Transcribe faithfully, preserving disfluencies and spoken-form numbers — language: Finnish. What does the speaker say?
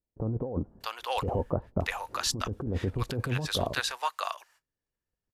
on nyt on, on, nyt on tehokasta, tehokasta. Mutta kyllä se suhteessa, Mutta kyllä se suhteessa vakaa on.